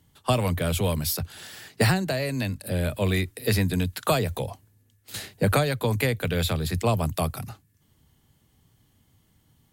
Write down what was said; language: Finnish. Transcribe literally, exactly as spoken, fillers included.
harvoin käy Suomessa. Ja häntä ennen äh, oli esiintynyt Kaija K. Ja Kaija K:n keikkatöissä oli sitten lavan takana.